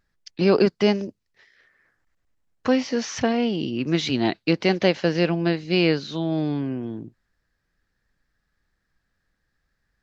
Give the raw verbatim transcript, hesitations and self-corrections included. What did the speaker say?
Eu, eu tento, pois eu sei, imagina, eu tentei fazer uma vez um,